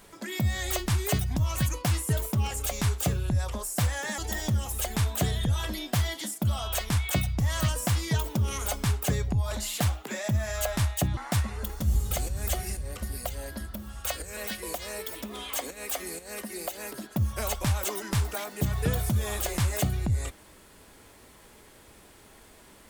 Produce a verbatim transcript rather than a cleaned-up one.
É o barulho da minha defesa.